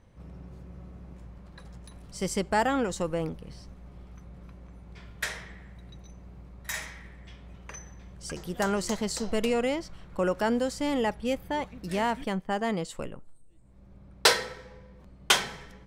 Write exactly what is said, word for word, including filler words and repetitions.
Se separan los obenques. Se quitan los ejes superiores, colocándose en la pieza ya afianzada en el suelo.